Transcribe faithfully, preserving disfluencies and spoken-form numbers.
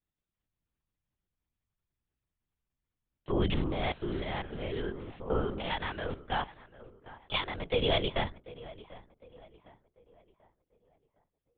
क्या नाम है उसका, क्या नाम है तेरी वाली का,